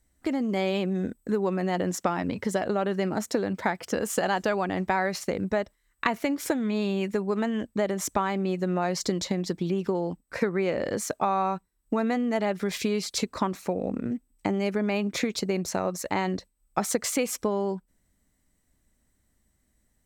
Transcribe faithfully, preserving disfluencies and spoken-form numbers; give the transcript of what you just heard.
I'm going to name the women that inspire me because a lot of them are still in practice and I don't want to embarrass them. But I think for me, the women that inspire me the most in terms of legal careers are women that have refused to conform and they've remained true to themselves and are successful